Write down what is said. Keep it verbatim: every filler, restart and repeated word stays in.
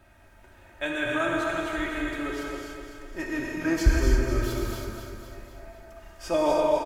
And they've run this country into a, it, it basically into a system. So